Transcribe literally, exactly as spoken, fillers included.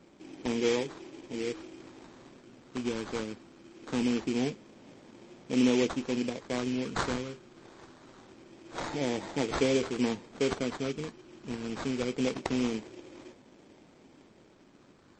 and girls, I guess. You guys uh, comment if you want. Let me know what you think about Frogmorton Cellar. Uh, like I said, this is my first time smoking it, and as soon as I open up the can,